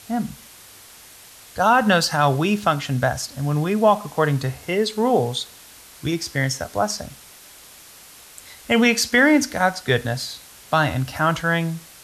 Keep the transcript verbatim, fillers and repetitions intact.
Him. God knows how we function best, and when we walk according to His rules, we experience that blessing. And we experience God's goodness by encountering